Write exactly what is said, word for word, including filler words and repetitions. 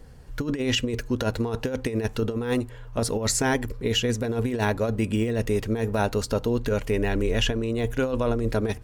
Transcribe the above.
Tud és mit kutat ma a történettudomány az ország és részben a világ addigi életét megváltoztató történelmi eseményekről, valamint a